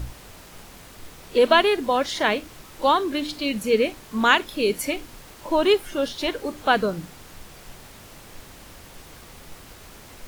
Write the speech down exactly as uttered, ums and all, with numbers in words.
এবারের বর্ষায় কম বৃষ্টির জেরে মার খেয়েছে খরিফ শস্যের উৎপাদন।